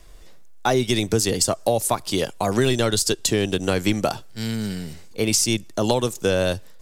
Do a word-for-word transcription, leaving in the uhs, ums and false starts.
are you getting busier? He's like, oh, fuck yeah. I really noticed it turned in November. Mm. And he said a lot of the